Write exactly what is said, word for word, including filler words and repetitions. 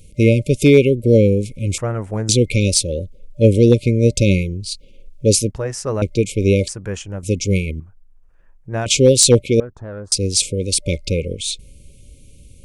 The amphitheater grove in front of Windsor Castle, overlooking the Thames, was the place selected for the exhibition of the Dream. Natural circular terraces for the spectators.